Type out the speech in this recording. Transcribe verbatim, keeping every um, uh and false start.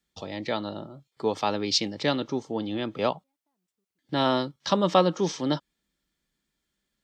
讨厌这样的给我发的微信的，这样的祝福我宁愿不要。那他们发的祝福呢，